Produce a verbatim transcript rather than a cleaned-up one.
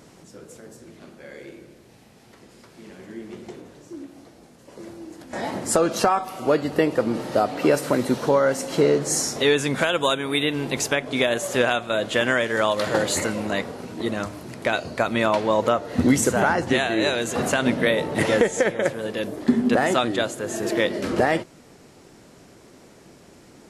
And so it starts to become very, you know, dreamy. So Chuck, what did you think of the P S twenty-two chorus, kids? It was incredible. I mean, we didn't expect you guys to have a generator all rehearsed and, like, you know, got got me all welled up. We surprised you. Yeah, yeah, it was. It sounded great. You guys, you guys really did did the song justice. It was great. Thank you.